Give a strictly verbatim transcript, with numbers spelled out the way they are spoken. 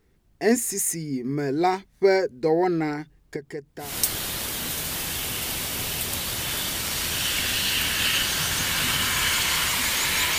N C C me la ƒe dɔwɔna keke ta.